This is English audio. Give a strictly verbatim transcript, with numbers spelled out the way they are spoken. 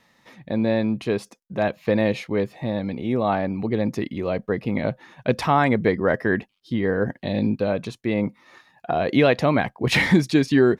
And then just that finish with him and Eli, and we'll get into Eli breaking a, a tying a big record here, and uh, just being uh, Eli Tomac, which is just your